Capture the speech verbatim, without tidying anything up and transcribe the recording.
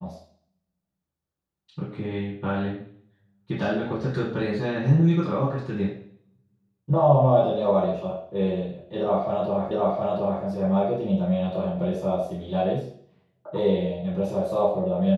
Ok, vale. ¿Qué tal me cuesta tu experiencia? ¿Es el único trabajo que has tenido? No, no, he tenido varios ya. Eh, he trabajado en otras, ag- he trabajado en otras agencias de marketing y también en otras empresas similares, eh, empresas de software también.